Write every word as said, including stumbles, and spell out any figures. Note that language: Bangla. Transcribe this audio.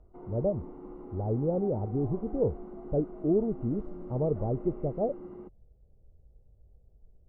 ম্যাডাম, লাইনে আমি আগে এসেছি তো, তাই ওর উচিত আমার বাইকের চাকায়